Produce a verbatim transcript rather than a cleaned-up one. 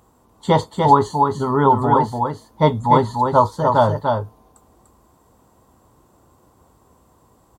Chest, chest voice, voice, the real the voice, voice, head voice, head voice, falsetto. falsetto.